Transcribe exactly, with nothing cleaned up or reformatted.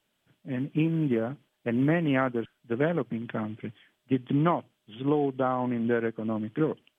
and India and many other developing countries did not slow down in their economic growth.